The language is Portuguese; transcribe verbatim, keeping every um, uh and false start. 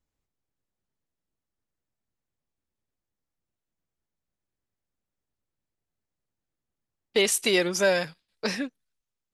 Besteiros, é.